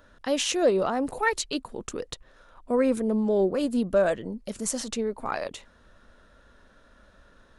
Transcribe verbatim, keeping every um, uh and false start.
I assure you I am quite equal to it, or even a more weighty burden if necessity required.